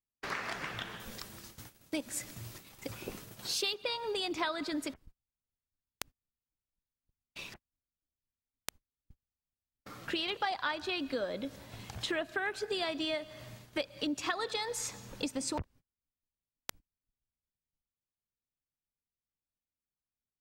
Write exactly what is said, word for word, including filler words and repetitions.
Six. Shaping the intelligence. Created by I J Good to refer to the idea that intelligence is the source